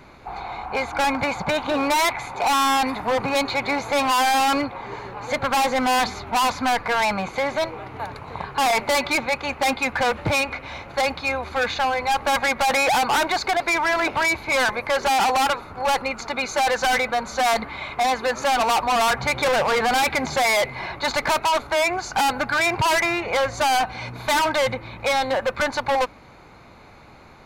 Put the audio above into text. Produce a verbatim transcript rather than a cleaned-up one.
is going to be speaking next, and we'll be introducing our own Supervisor Ross, Ross Mercury. Susan? Hi, thank you, Vicki. Thank you, Code Pink. Thank you for showing up, everybody. Um, I'm just going to be really brief here because uh, a lot of what needs to be said has already been said and has been said a lot more articulately than I can say it. Just a couple of things. Um, the Green Party is uh, founded in the principle of